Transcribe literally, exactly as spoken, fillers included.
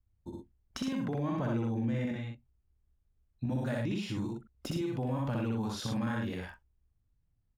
tye boma pa lobo mene. Mogadishu tye boma pa lobo Somalia.